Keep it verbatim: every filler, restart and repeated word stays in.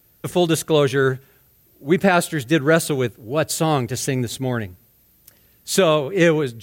Full disclosure, we pastors did wrestle with what song to sing this morning. So it was